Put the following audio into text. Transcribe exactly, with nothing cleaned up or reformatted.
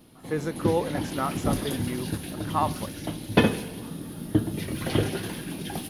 physical and it's not something you accomplish.